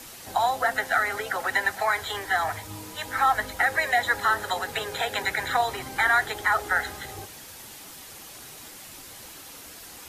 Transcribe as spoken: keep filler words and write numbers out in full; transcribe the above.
All weapons are illegal within the quarantine zone. He promised every measure possible was being taken to control these anarchic outbursts.